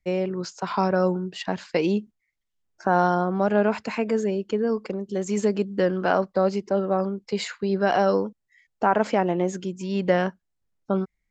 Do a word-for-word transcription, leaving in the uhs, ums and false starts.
الجبال والصحراء ومش عارفة ايه. فمرة رحت حاجة زي كده وكانت لذيذة جدا بقى، وبتقعدي طبعا تشوي بقى وتعرفي على ناس جديدة.